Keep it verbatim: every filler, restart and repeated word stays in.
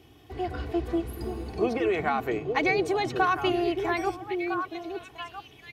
Get me a coffee, please. Who's getting me a coffee? I drank too much coffee. Can I go? Can I go?